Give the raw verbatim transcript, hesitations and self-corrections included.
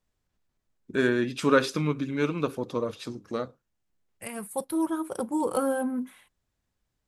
Ee, hiç uğraştım mı bilmiyorum da fotoğrafçılıkla. E, fotoğraf bu